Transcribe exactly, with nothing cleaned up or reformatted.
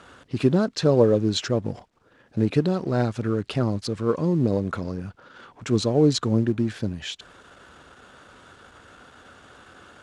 He could not tell her of his trouble, and he could not laugh at her accounts of her own melancholia, which was always going to be finished.